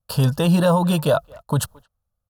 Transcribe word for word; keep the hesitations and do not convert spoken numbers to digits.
खेलते ही रहोगे क्या? कुछ